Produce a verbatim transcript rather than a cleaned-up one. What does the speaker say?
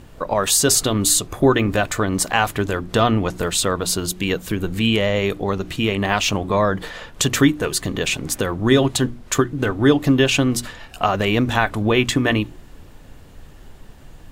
Are systems supporting veterans after they're done with their services, be it through the V A or the P A National Guard, to treat those conditions. They're real, to, tr they're real conditions. Uh, they impact way too many